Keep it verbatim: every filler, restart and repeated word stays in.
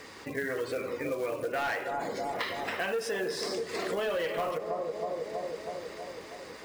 imperialism in the world today. And this is clearly a controversy.